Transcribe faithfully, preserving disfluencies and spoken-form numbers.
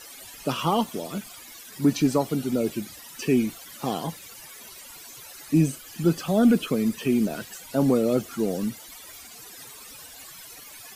The half-life, which is often denoted T half, is the time between T max and where I've drawn